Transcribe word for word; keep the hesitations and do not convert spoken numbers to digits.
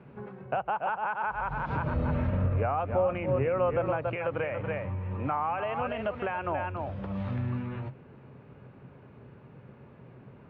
ಯಾಕೋ ನೀನ್ ಹೇಳೋದನ್ನ ಕೇಳಿದ್ರೆ ನಾಳೆನೂ ನಿನ್ನ ಪ್ಲಾನು